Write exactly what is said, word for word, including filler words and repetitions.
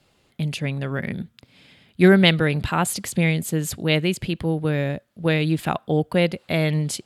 entering the room. You're remembering past experiences where these people were, where you felt awkward and